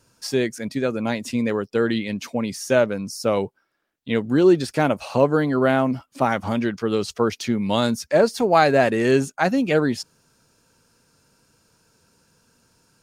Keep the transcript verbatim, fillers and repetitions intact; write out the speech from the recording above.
six. In two thousand nineteen, they were thirty and twenty-seven. So, you know, really just kind of hovering around five hundred for those first two months. As to why that is, I think every